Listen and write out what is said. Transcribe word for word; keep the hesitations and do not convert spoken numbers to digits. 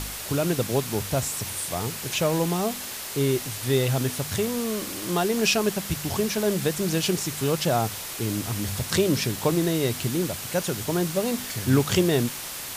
כולן מדברות באותה שפה, אפשר לומר, והמפתחים מעלים לשם את הפיתוחים שלהם, ובעצם זה שם ספריות שהמפתחים של כל מיני כלים ואפליקציות וכל מיני דברים, לוקחים מהם